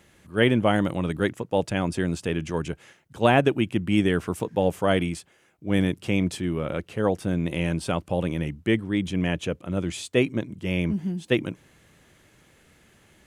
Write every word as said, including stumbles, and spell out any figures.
Great environment, one of the great football towns here in the state of Georgia. Glad that we could be there for Football Fridays when it came to uh, Carrollton and South Paulding in a big region matchup, another statement game, mm-hmm. statement